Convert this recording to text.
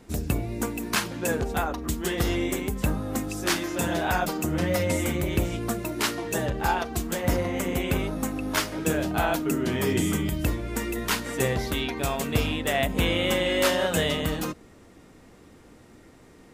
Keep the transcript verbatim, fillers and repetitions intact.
Better operate. Say you better operate. Better operate. Better operate. Said she gon' need that healing.